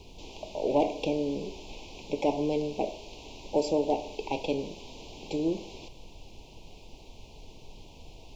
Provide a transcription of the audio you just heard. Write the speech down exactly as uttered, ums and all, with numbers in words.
what can the government, but also what I can do.